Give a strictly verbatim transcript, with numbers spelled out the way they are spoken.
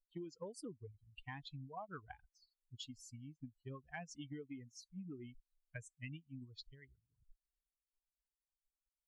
He was also great in catching water rats, which he seized and killed as eagerly and speedily as any English terrier would.